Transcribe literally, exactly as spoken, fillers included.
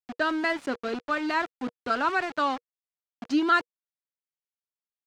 Dumbbell सकयल पडल्यार फुट्टलो मरे तो. जिमात